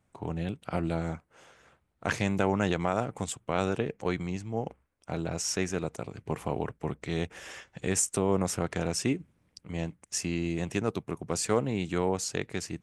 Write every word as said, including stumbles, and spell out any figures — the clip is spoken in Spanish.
con él. Habla, agenda una llamada con su padre hoy mismo a las seis de la tarde, por favor, porque esto no se va a quedar así. Mien- Si entiendo tu preocupación y yo sé que si